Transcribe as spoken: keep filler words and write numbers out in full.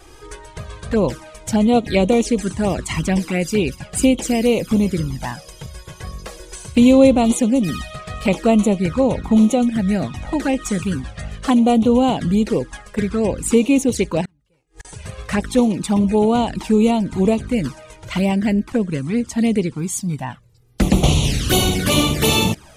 또 저녁 여덟 시부터 자정까지 세 차례 보내드립니다. 브이오에이 방송은 객관적이고 공정하며 포괄적인 한반도와 미국 그리고 세계 소식과 함께 각종 정보와 교양, 오락 등 다양한 프로그램을 전해드리고 있습니다.